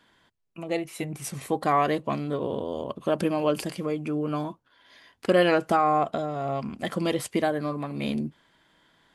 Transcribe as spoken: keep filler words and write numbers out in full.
magari ti senti soffocare quando, la prima volta che vai giù, no? Però in realtà ehm, è come respirare normalmente.